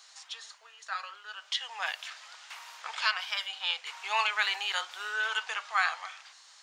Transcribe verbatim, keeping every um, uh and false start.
just squeezed out a little too much. I'm kind of heavy-handed. You only really need a little bit of primer.